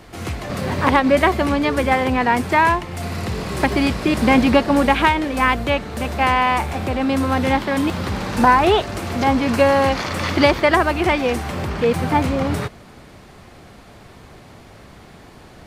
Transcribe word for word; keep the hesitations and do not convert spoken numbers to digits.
Alhamdulillah semuanya berjalan dengan lancar. Fasiliti dan juga kemudahan yang ada dekat Akademi Memandu Nasrani baik dan juga selesa lah bagi saya. Okay, itu saja.